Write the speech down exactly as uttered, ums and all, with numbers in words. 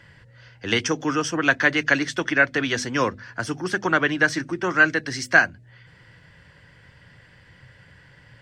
El hecho ocurrió sobre la calle Calixto Quirarte Villaseñor, a su cruce con avenida Circuito Real de Tezistán.